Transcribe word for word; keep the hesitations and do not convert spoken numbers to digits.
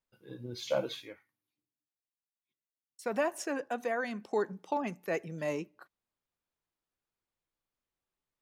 in the stratosphere. So that's a, a very important point that you make.